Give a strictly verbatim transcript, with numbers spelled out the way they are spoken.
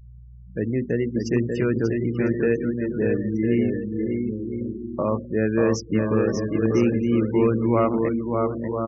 When you study the central documented the names of various people, including Li Bon Wang